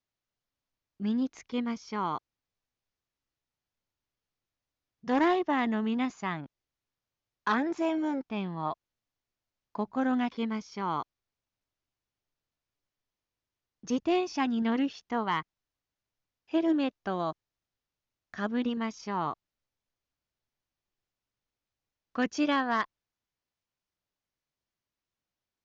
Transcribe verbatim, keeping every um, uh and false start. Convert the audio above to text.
身につけましょう。ドライバーの皆さん、安全運転を心がけましょう。自転車に乗る人は、ヘルメットをかぶりましょう。こちらは、